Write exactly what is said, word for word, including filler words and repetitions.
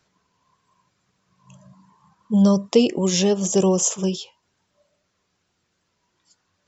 Но ты уже взрослый.